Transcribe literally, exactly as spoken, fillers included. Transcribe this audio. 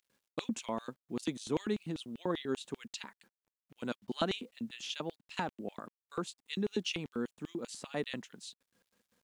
Otar was exhorting his warriors to attack when a bloody and disheveled Padwar burst into the chamber through a side entrance.